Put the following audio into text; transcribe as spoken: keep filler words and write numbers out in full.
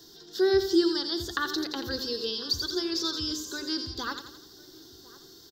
For a few minutes after every few games, the players will be escorted back